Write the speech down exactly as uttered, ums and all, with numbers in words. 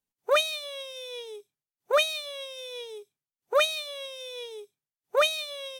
Whee! Whee! Whee! Whee!